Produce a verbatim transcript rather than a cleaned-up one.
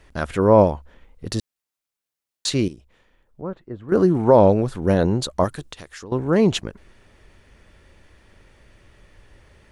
After all, it is to see what is really wrong with Wren's architectural arrangement.